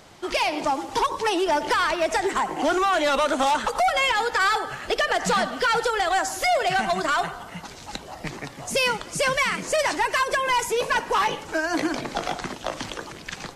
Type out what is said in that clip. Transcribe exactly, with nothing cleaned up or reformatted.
驚咁撲你個街啊！真係管乜嘢啊，包租婆？我管你老豆！你今日再唔交租咧，我就燒你個鋪頭！燒燒咩啊？燒就唔使交租咧，屎忽鬼！